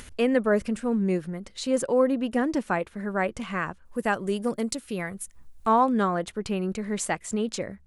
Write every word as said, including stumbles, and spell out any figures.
In the birth control movement, she has already begun to fight for her right to have, without legal interference, all knowledge pertaining to her sex nature.